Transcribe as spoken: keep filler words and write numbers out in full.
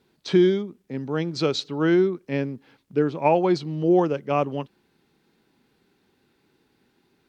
to and brings us through, and there's always more that God wants.